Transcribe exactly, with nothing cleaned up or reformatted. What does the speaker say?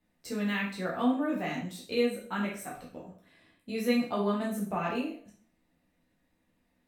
To enact your own revenge is unacceptable. Using a woman's body